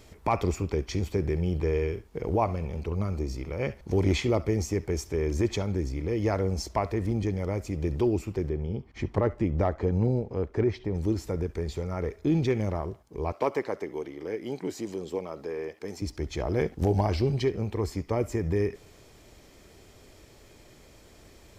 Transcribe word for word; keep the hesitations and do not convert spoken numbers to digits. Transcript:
patru sute cinci sute de mii de oameni într-un an de zile vor ieși la pensie peste zece ani de zile, iar în spate vin generații de două sute de mii și, practic, dacă nu creștem vârsta de pensionare în general, la toate categoriile, inclusiv în zona de pensii speciale, vom ajunge într-o situație de